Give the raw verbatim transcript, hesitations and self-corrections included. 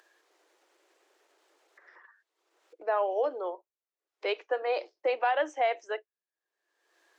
Da ONU? Tem que também... Tem várias raps aqui.